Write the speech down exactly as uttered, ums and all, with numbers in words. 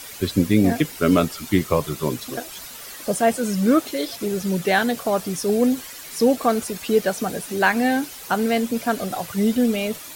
solchen Dingen ja. gibt, wenn man zu viel Cortison zuspricht. Ja. Das heißt, es ist wirklich dieses moderne Cortison so konzipiert, dass man es lange anwenden kann und auch regelmäßig